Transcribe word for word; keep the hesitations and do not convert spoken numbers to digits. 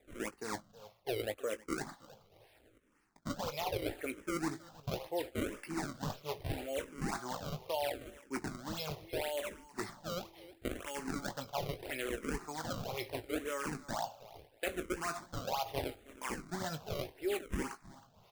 Now that we've completed the course of repeal installed, we can reinstall the called the container resource and we completed our install. Thank you very much for watching our fuel